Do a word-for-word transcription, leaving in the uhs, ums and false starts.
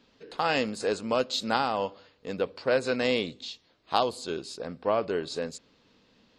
times as much now in the present age, houses and brothers and